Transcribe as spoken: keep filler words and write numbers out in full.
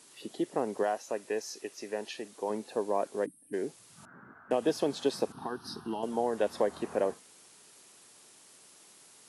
if you keep it on grass like this, it's eventually going to rot right through. Now this one's just a parts lawnmower, that's why I keep it out